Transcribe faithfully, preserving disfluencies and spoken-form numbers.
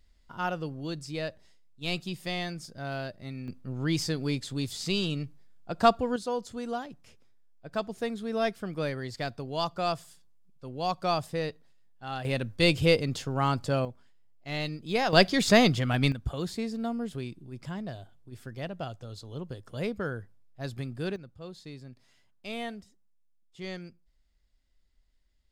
out of the woods yet. Yankee fans, uh, in recent weeks, we've seen a couple results we like. A couple things we like from Gleyber. He's got the walk-off, the walk-off hit. Uh, he had a big hit in Toronto. And, yeah, like you're saying, Jim, I mean, the postseason numbers, we we kind of we forget about those a little bit. Gleyber has been good in the postseason. And, Jim,